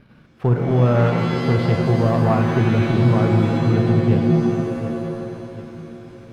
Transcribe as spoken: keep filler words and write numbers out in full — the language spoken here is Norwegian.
for å, for å se på hva, hva en populasjon var i ulike områder.